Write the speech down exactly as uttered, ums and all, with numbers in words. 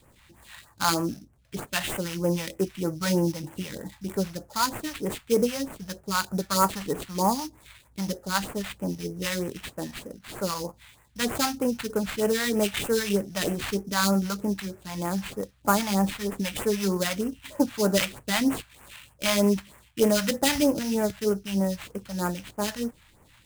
um, especially when you're if you're bringing them here, because the process is tedious, the the process is long, and the process can be very expensive. So that's something to consider. Make sure you, that you sit down, look into your finances, finances, make sure you're ready for the expense, and you know, depending on your Filipino's economic status,